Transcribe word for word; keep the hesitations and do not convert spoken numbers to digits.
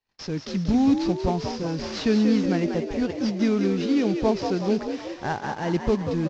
kibbutz, on pense sionisme à l'état pur, idéologie, on pense donc à, à, à l'époque de